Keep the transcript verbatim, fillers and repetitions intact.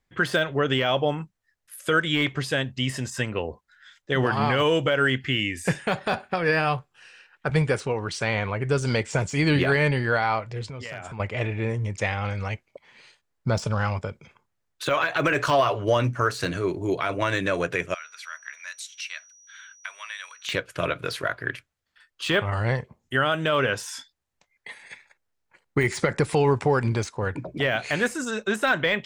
percent worthy album, thirty-eight percent decent single. There were wow. no better E Ps. Oh, yeah. I think that's what we're saying. Like, it doesn't make sense. Either yeah. you're in or you're out. There's no yeah. sense in like editing it down and like messing around with it. So I, I'm going to call out one person who who I want to know what they thought of this record, and that's Chip. I want to know what Chip thought of this record. Chip, all right, you're on notice. We expect a full report in Discord. Yeah, and this is this is on Bandcamp.